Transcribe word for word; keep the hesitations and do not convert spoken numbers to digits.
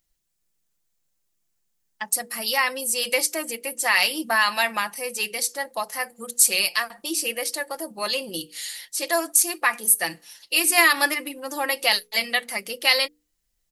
আচ্ছা ভাইয়া, আমি যে দেশটা যেতে চাই বা আমার মাথায় যে দেশটার কথা ঘুরছে, আপনি সেই দেশটার কথা বলেননি। সেটা হচ্ছে পাকিস্তান। এই যে আমাদের বিভিন্ন ধরনের ক্যালেন্ডার থাকে,